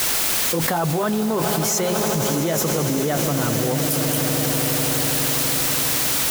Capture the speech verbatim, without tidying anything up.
Oke abụọ n'ime oke ise nke iri asatọ bụ iri atọ na abụọ.